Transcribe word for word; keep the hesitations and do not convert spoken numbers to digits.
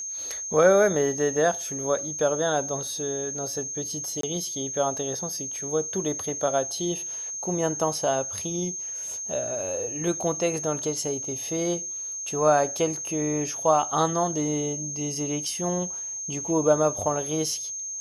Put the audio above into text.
Ouais, ouais, mais d'ailleurs, tu le vois hyper bien là dans ce, dans cette petite série. Ce qui est hyper intéressant, c'est que tu vois tous les préparatifs, combien de temps ça a pris, euh, le contexte dans lequel ça a été fait. Tu vois, à quelques, je crois, un an des, des élections, du coup, Obama prend le risque